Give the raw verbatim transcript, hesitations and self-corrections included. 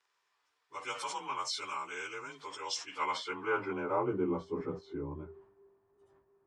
La piattaforma nazionale è l'evento che ospita l'assemblea generale dell'associazione.